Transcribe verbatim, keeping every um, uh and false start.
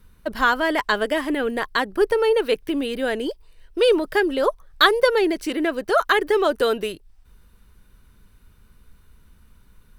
భావాల అవగాహన ఉన్న అద్భుతమైన వ్యక్తి మీరు అని మీ ముఖంలో అందమైన చిరునవ్వుతో అర్థమవుతోంది.